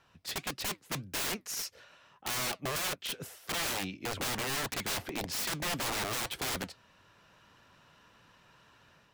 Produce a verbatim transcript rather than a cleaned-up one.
Ticketek for dates. Uh, March third is when we all kick off in Sydney. By March five,